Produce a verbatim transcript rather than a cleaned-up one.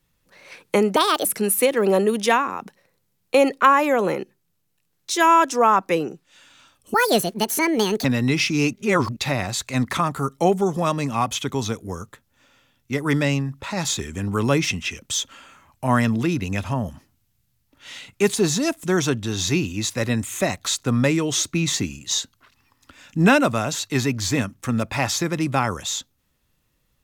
And Dad is considering a new job in Ireland. Jaw-dropping. Why is it that some men can initiate a task and conquer overwhelming obstacles at work, yet remain passive in relationships or in leading at home? It's as if there's a disease that infects the male species. None of us is exempt from the passivity virus.